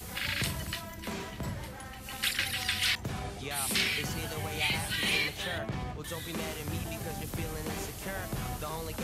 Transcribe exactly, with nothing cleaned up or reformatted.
Yeah, they say the way I act is immature. Well, don't be mad at me because you're feeling insecure. The only